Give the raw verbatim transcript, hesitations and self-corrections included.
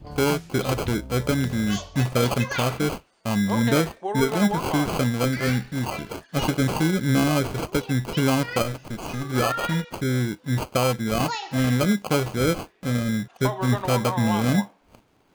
four to up to open the installation process um, window. We're going to see some rendering issues. As you can see, now it's taking too long for us to see the option to install the app. And let me close this and hit the install button again.